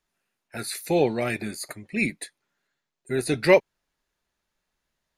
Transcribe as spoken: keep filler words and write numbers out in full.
As four riders complete, there is a drop